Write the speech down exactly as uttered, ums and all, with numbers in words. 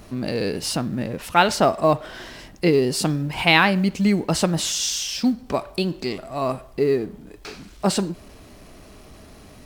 øh, som øh, frelser og øh, som herre i mit liv, og som er super enkel og, øh, og som